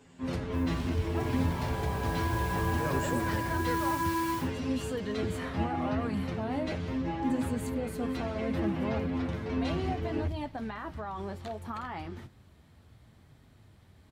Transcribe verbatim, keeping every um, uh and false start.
Seriously, Denise, where are we? Why does this feel so far away from home? Maybe I've been looking at the map wrong this whole time.